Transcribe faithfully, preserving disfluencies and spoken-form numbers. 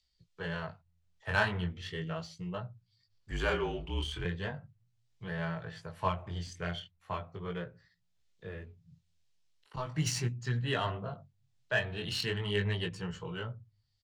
veya herhangi bir şeyle aslında güzel olduğu sürece veya işte farklı hisler, farklı böyle e, farklı hissettirdiği anda bence işlevini yerine getirmiş oluyor.